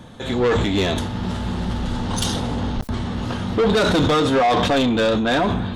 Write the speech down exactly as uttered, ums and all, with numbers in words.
Make it work again. We've got the buzzer all cleaned up now.